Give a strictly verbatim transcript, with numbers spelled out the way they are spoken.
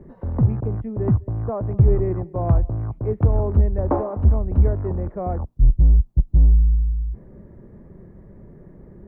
We can do this, thoughts and good hidden bars. It's all in the dust from the earth and the cars.